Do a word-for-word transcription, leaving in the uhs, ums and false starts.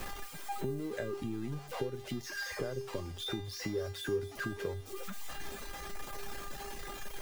Unu el ili portis ŝarpon sub sia surtuko.